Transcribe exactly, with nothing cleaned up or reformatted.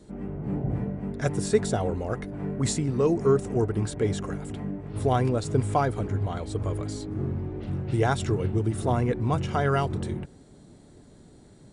At the six-hour mark, we see low Earth orbiting spacecraft, flying less than five hundred miles above us. The asteroid will be flying at much higher altitude,